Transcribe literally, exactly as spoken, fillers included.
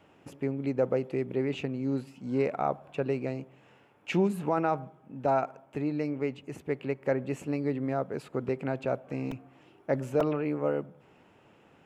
इस पर उंगली दबाई तो एब्रेविएशन यूज़, ये आप चले गए choose one of the three language, इस पर क्लिक करें जिस लैंग्वेज में आप इसको देखना चाहते हैं। Axillary verb